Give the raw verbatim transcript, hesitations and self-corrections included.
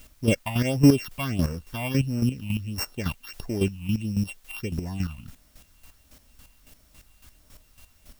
let all who aspire follow him on his steps toward meeting sublime.